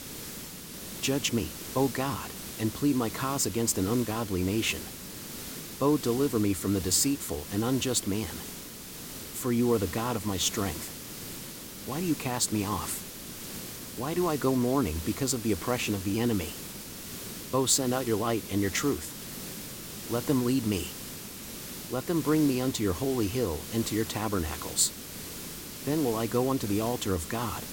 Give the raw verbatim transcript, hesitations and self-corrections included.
Judge me, O God, and plead my cause against an ungodly nation. O deliver me from the deceitful and unjust man. For you are the God of my strength. Why do you cast me off? Why do I go mourning because of the oppression of the enemy? O send out your light and your truth. Let them lead me. Let them bring me unto your holy hill and to your tabernacles. Then will I go unto the altar of God,